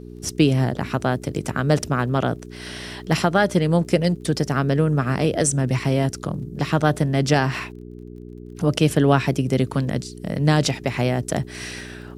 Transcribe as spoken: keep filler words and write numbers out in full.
بيها، لحظات اللي تعاملت مع المرض، لحظات اللي ممكن أنتوا تتعاملون مع أي أزمة بحياتكم، لحظات النجاح وكيف الواحد يقدر يكون ناجح بحياته.